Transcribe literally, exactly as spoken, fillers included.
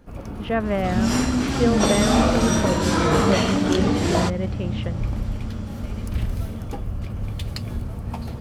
Javert, still bound to the post, was engaged in meditation.